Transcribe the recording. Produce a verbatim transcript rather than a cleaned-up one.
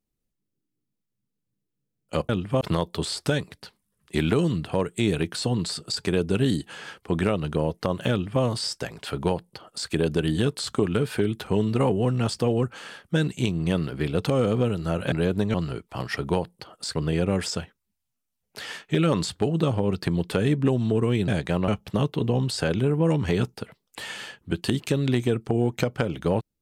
elva öppnat och stängt. I Lund har Erikssons skrädderi på Grönnegatan elva stängt för gott. Skrädderiet skulle fyllt hundra år nästa år, men ingen ville ta över när inredningen nu kanske gått, skronerar sig. I Lönsboda har Timotej blommor och ägarna öppnat och de säljer vad de heter. Butiken ligger på Kapellgatan